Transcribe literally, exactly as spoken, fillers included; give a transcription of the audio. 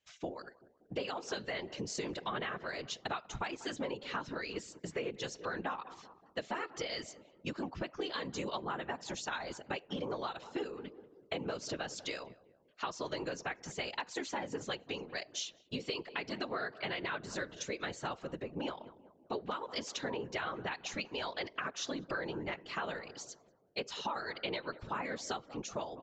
Four, they also then consumed, on average, about twice as many calories as they had just burned off. The fact is, you can quickly undo a lot of exercise by eating a lot of food, and most of us do. Housel then goes back to say, exercise is like being rich. You think, I did the work and I now deserve to treat myself with a big meal. But wealth is turning down that treat meal and actually burning net calories. It's hard and it requires self-control,